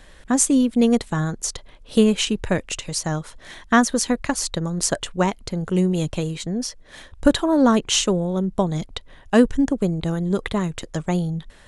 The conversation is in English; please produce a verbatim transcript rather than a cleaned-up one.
As the evening advanced, here she perched herself, as was her custom on such wet and gloomy occasions, put on a light shawl and bonnet, opened the window and looked out at the rain.